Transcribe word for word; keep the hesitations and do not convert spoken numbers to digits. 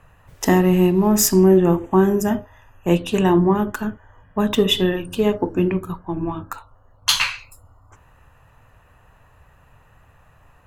Tarehe mosi mwezi wa kwanza ya kila mwaka watu husherehekea kupinduka kwa mwaka.